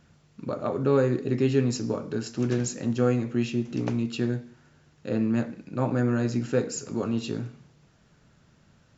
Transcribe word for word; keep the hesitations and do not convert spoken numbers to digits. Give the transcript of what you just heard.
but outdoor education is about the students enjoying appreciating nature and not memorising facts about nature